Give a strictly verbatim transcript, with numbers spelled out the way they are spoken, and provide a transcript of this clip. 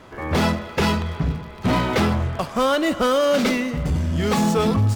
Honey, honey, you're so